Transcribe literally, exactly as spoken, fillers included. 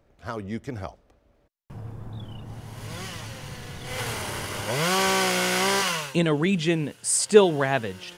how you can help. In a region still ravaged